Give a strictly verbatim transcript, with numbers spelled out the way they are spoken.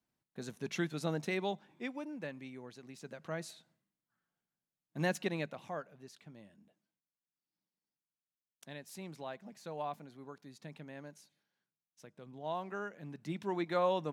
Because if the truth was on the table, it wouldn't then be yours, at least at that price. And that's getting at the heart of this command. And it seems like, like so often as we work through these Ten Commandments, it's like the longer and the deeper we go, the